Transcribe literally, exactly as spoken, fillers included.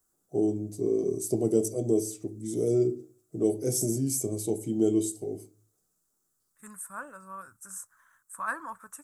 Und äh, ist nochmal ganz anders. Ich glaube, visuell, wenn du auch Essen siehst, dann hast du auch viel mehr Lust drauf. Auf jeden Fall. Also das vor allem auch bei TikTok